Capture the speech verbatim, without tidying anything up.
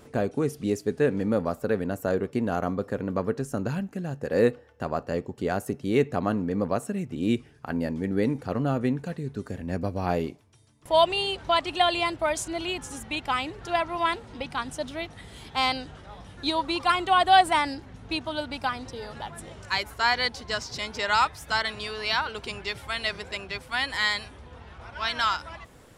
අයෙකු S B S වෙත මෙම වසර වෙනස් අයුරකින් ආරම්භ කරන බවට සඳහන් කළ අතර තවත් අයෙකු කියා සිටියේ තමන් මෙම වසරේදී අන්‍යයන් වෙනුවෙන් කරුණාවෙන් කටයුතු කරන බවයි. For me particularly and personally, it's just be kind to everyone, be considerate, and you be kind to others and people will be kind to you. That's it. I started to just change it up, start a new year, looking different, everything different, and why not?